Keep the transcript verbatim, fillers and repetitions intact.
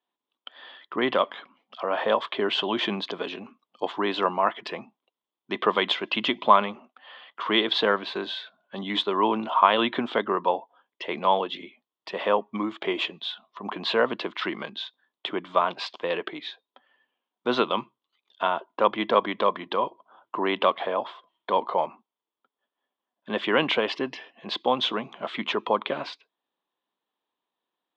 Greyduck are a healthcare solutions division of Razor Marketing. They provide strategic planning, creative services, and use their own highly configurable technology to help move patients from conservative treatments to advanced therapies. Visit them at w w w dot greyduck health dot com. And if you're interested in sponsoring a future podcast,